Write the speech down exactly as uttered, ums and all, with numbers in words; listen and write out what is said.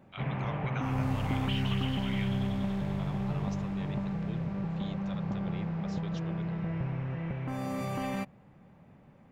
انا متعود على طريقه الشغل معينه. انا انا اصلا يعني في البول في ثلاث تمارين بسويتش ما بينهم.